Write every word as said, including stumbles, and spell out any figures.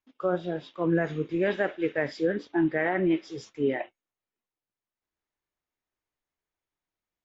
Coses com les botigues d'aplicacions encara ni existien.